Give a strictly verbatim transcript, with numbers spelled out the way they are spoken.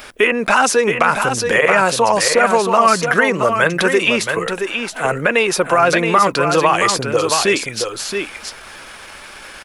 In passing In Baffin passing Bay, Baffin's I saw Bay, several I saw large several Greenlandmen to the eastward, to the eastward and many surprising and many mountains surprising of ice in those seas. In those seas.